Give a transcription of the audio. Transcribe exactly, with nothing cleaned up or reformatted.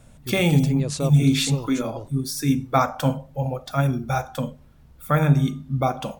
Cane in Haitian Creole, you say baton. One more time, baton. Finally, baton.